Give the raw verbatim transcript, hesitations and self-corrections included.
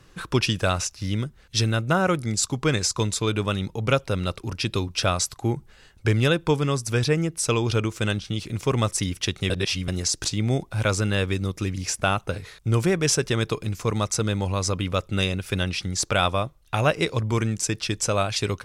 Počítá s tím, že nadnárodní skupiny s konsolidovaným obratem nad určitou částku by měly povinnost zveřejnit celou řadu finančních informací, včetně daně z příjmu hrazené v jednotlivých státech. Nově by se těmito informacemi mohla zabývat nejen finanční správa, ale i odborníci či celá široká